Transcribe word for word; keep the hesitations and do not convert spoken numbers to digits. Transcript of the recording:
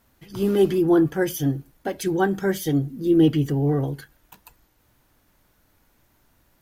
You may be one person, but to one person you may be the world.